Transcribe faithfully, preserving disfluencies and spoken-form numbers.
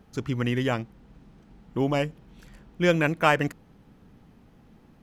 สือพิมพ์วันนี้หรือยังรู้ไหมเรื่องนั้นกลายเป็น